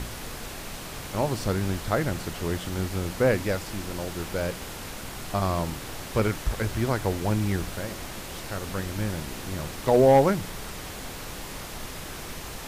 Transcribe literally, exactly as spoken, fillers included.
And all of a sudden, the tight end situation isn't as bad. Yes, he's an older vet, um, but it, it'd be like a one-year thing. Just kind of bring him in and, you know, go all in.